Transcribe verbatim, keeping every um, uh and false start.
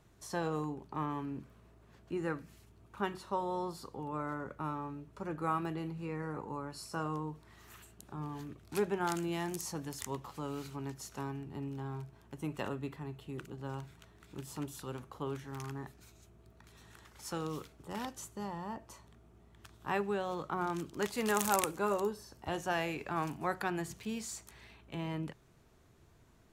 So um, either punch holes or um, put a grommet in here or sew um, ribbon on the end so this will close when it's done. And uh, I think that would be kind of cute with a with some sort of closure on it. So that's that. I will um, let you know how it goes as I um, work on this piece. And